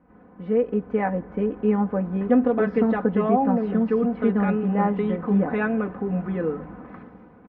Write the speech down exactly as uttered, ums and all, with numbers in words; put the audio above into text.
J'ai été arrêté et envoyé au centre de détention situé dans le village de Via.